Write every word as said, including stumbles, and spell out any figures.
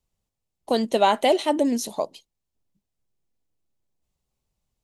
كنت بعتها لحد من صحابي.